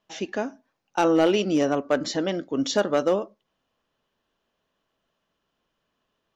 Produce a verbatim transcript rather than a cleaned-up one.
gràfica en la línia del pensament conservador